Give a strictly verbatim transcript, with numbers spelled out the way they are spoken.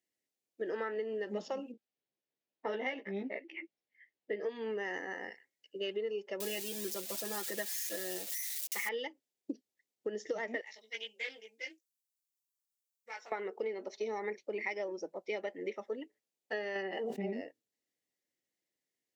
بنقوم عاملين البصل، هقولها لك إمم. بنقوم جايبين الكابوريا دي مضبطينها كده في في حلة ونسلقها سلقة خفيفة جدًا، جدًا. بعد طبعًا ما تكوني نضفتيها وعملتِ كل حاجة وضبطتيها وبقت نضيفة فُل. آآ إمم.